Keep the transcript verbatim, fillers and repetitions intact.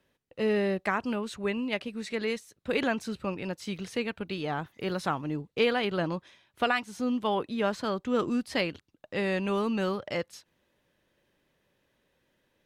øh, God knows when. Jeg kan ikke huske, at jeg læste på et eller andet tidspunkt en artikel, sikkert på D R eller Sammenliv, eller et eller andet, for lang tid siden, hvor I også havde, du havde udtalt øh, noget med, at